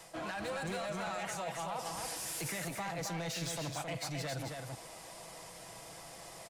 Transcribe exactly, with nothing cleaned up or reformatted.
Nou, nu hebben we het wel echt wel gehad. Ik kreeg een paar sms'jes van een paar ex die zeiden van...